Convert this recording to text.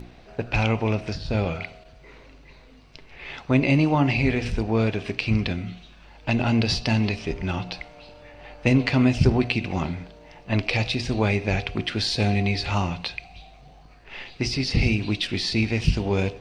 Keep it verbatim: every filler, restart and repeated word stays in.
The parable of the sower. When anyone heareth the word of the kingdom, and understandeth it not, then cometh the wicked one, and catcheth away that which was sown in his heart. This is he which receiveth the word